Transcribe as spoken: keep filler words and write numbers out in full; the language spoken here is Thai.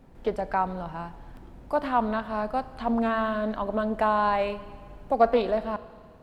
กิจกรรมเหรอคะก็ทำนะคะก็ทำงานออกกำลังกายปกติเลยค่ะ